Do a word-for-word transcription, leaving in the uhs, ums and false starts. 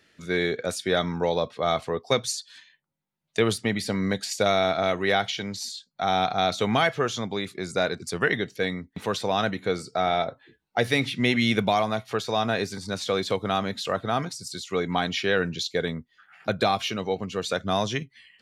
the S V M rollup uh, for Eclipse, there was maybe some mixed uh, uh, reactions. Uh, uh, so my personal belief is that it's a very good thing for Solana because uh, I think maybe the bottleneck for Solana isn't necessarily tokenomics or economics. It's just really mind share and just getting adoption of open source technology.